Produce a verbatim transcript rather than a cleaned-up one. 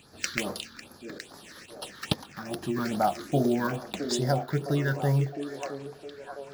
Well, I need to run about four. See how quickly the thing